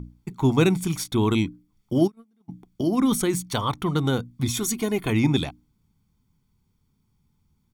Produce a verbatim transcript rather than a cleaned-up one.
Kumaran silks സ്റ്റോറിൽ ഓരോന്നിനും ഓരോ സൈസ് ചാർട്ട് ഉണ്ടെന്ന് വിശ്വസിക്കാനേ കഴിയുന്നില്ല!